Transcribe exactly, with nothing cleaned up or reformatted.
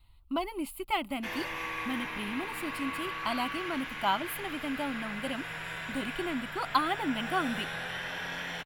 మన నిశ్చితార్థానికి మన ప్రేమను సూచించి, అలాగే మనకు కావలసిన విధంగా ఉన్న ఉంగరం దొరికినందుకు ఆనందంగా ఉంది.